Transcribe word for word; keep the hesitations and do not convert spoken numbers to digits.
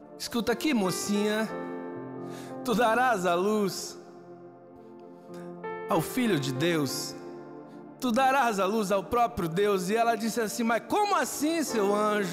Escuta aqui, mocinha, tu darás a luz ao Filho de Deus, tu darás a luz ao próprio Deus. E ela disse assim: mas como assim, seu anjo?